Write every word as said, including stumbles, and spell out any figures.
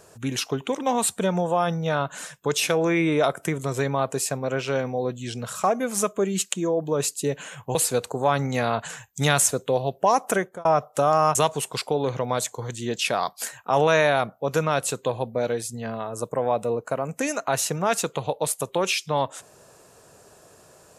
більш культурного спрямування, почали активно займатися мережею молодіжних хабів в Запорізькій області, святкування Дня Святого Патрика та запуску школи громадського діяча. Але одинадцятого березня запровадили карантин, а сімнадцятого остаточно